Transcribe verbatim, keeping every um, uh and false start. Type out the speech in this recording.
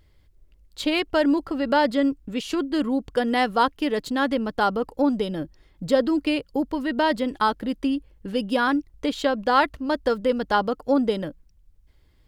छे प्रमुख विभाजन विशुद्ध रूप कन्नै वाक्य रचना दे मताबक होंदे न, जदूं के उप विभाजन आकृति, विज्ञान ते शब्दार्थ म्हत्तव दे मताबक होंदे न।